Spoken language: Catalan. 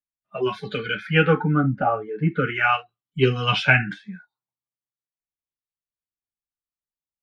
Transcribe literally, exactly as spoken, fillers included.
a la fotografia documental i editorial i a la docència.